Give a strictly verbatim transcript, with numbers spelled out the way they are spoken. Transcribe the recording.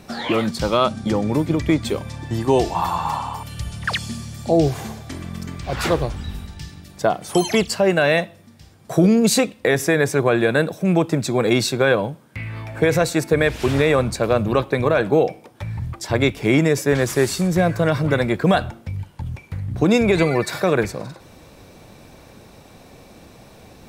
연차가 영으로 기록돼 있죠. 이거 와. 어우, 아찔하다. 자, 소피 차이나의 공식 에스엔에스를 관리하는 홍보팀 직원 A씨가요. 회사 시스템에 본인의 연차가 누락된 걸 알고 자기 개인 에스엔에스에 신세 한탄을 한다는 게 그만 본인 계정으로 착각을 해서